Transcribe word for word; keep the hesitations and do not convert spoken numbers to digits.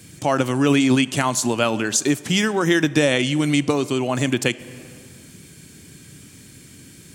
part of a really elite council of elders. If Peter were here today, you and me both would want him to take